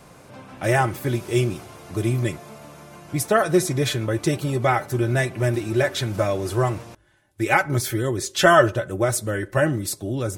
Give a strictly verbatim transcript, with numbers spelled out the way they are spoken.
I am Philip Amy. Good evening. We start this edition by taking you back to the night when the election bell was rung. The atmosphere was charged at the Westbury Primary School as